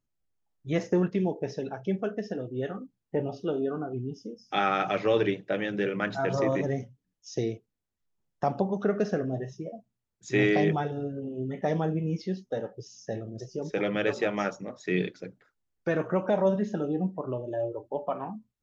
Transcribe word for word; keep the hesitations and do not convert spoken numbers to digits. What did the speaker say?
Y este último, que se, ¿a quién fue el que se lo dieron? Que no se lo dieron a Vinicius. A, a Rodri, también del A Manchester City. Rodri, sí. Tampoco creo que se lo merecía. Me cae Sí, mal, me cae mal Vinicius, pero pues se lo merecía un se lo poquito merecía más. más, ¿no? Sí, exacto. Pero creo que a Rodri se lo dieron por lo de la Eurocopa, ¿no?